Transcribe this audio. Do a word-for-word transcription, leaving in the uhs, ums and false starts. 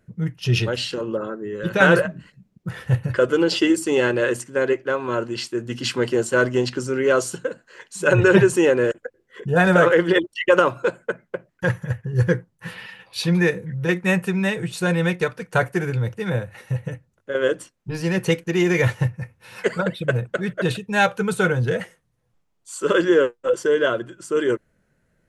Üç çeşit. Maşallah abi Bir ya. tanesi Her kadının şeyisin yani. Eskiden reklam vardı işte, dikiş makinesi her genç kızın rüyası. Sen de öylesin yani. yani Tam bak evlenecek adam. şimdi beklentim ne? Üç tane yemek yaptık, takdir edilmek değil mi? Evet. Biz yine tekleri yedik. Bak şimdi üç çeşit ne yaptığımı sor önce. Söylüyor. Söyle abi. Soruyorum.